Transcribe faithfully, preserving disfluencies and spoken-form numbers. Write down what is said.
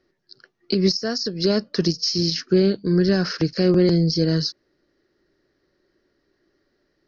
Ibisasu byaturikijwe muri Afurika y'Uburengerazuba